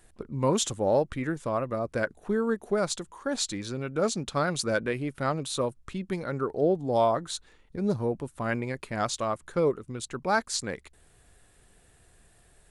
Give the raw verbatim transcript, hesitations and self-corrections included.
But most of all, Peter thought about that queer request of Christy's, and a dozen times that day he found himself peeping under old logs in the hope of finding a cast-off coat of Mister Blacksnake.